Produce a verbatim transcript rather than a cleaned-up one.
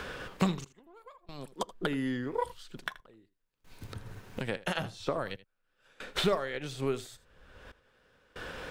Okay, sorry. Sorry, I just was